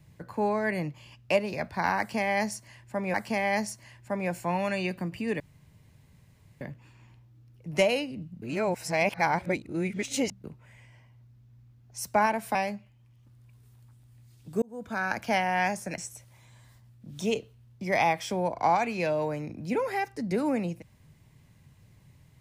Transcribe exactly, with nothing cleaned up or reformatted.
record and edit your podcast from your podcast from your phone or your computer. They, yo, say, Spotify, Google Podcasts, and get your actual audio, and you don't have to do anything.